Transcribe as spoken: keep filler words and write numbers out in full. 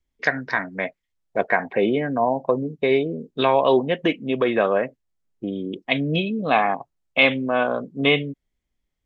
căng thẳng này và cảm thấy nó có những cái lo âu nhất định như bây giờ ấy, thì anh nghĩ là em ờ, nên